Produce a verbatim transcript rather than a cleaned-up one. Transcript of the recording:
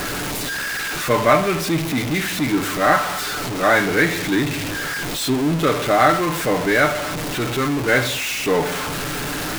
Verwandelt sich die giftige Fracht rein rechtlich zu unter Tage verwertetem Reststoff,